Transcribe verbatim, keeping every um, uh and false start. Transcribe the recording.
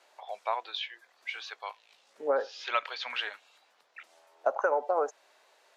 Rempart dessus, je sais pas. Ouais. C'est l'impression que j'ai. Après Rempart,